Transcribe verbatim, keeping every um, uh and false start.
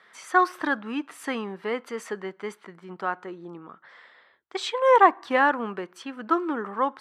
ți s-au străduit să învețe să deteste din toată inima. Deși nu era chiar un bețiv, domnul Rob